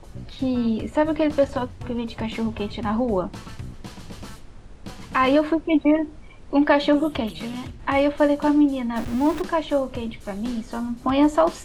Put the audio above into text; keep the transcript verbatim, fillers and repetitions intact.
Que sabe aquele pessoal que vende cachorro quente na rua? Aí eu fui pedir um cachorro quente, né? Aí eu falei com a menina, monta o cachorro quente pra mim, só não põe a salsicha.